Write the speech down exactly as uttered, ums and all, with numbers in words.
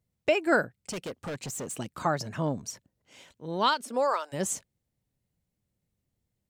bigger ticket purchases like cars and homes. Lots more on this